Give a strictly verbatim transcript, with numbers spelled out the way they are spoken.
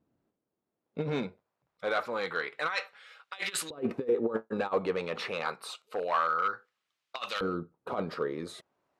Mm-hmm. I definitely agree. And I, I just like that we're now giving a chance for other countries